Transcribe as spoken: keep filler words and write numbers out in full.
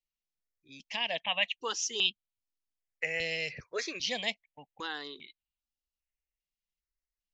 E, cara, tava tipo assim. é, Hoje em dia, né? tipo, Com a